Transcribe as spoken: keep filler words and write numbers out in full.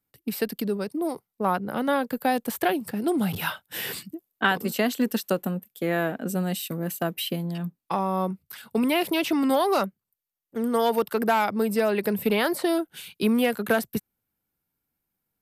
И все-таки думают: "Ну, ладно, она какая-то странненькая, но моя". А Ам. отвечаешь ли ты что-то на такие заносчивые сообщения? А, у меня их не очень много, но вот когда мы делали конференцию, и мне как раз пис